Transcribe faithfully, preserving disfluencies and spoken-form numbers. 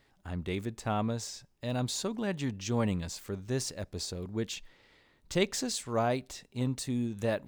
I'm David Thomas, and I'm so glad you're joining us for this episode, which takes us right into that